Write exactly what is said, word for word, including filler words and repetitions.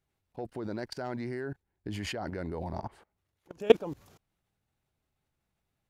Hopefully the next sound you hear is your shotgun going off. Take them.